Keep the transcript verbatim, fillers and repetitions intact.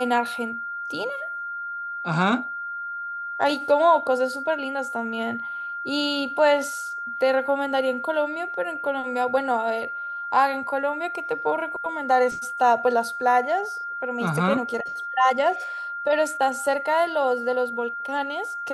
en Argentina Ajá. hay como cosas súper lindas también. Y pues te recomendaría en Colombia, pero en Colombia, bueno, a ver, ah, en Colombia, ¿qué te puedo recomendar? Está pues las playas, pero me dijiste que no Ajá. quieres playas, pero está cerca de los, de los volcanes, que